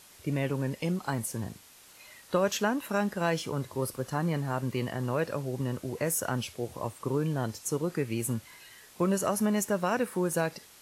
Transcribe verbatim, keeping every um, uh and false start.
Die Meldungen im Einzelnen. Deutschland, Frankreich und Großbritannien haben den erneut erhobenen U S-Anspruch auf Grönland zurückgewiesen. Bundesaußenminister Wadefuhl sagt,